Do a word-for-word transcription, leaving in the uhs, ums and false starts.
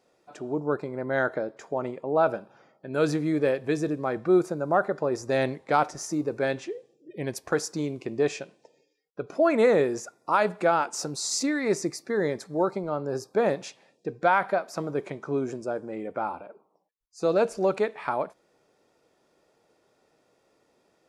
to Woodworking in America twenty eleven. And those of you that visited my booth in the marketplace then got to see the bench in its pristine condition. The point is, I've got some serious experience working on this bench to back up some of the conclusions I've made about it. So let's look at how it